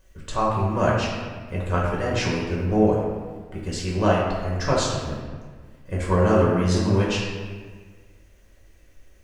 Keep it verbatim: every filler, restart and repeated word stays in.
of talking much and confidentially to the boy, because he liked and trusted him, and for another reason which